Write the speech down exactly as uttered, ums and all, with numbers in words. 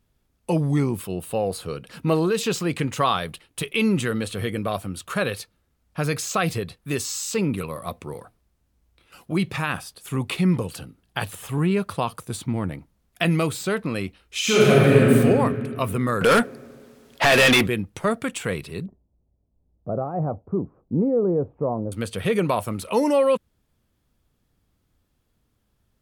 A willful falsehood, maliciously contrived to injure Mister Higginbotham's credit, has excited this singular uproar. We passed through Kimballton at three o'clock this morning, and most certainly should have been informed of the murder, had any been perpetrated. But I have proof nearly as strong as Mister Higginbotham's own oral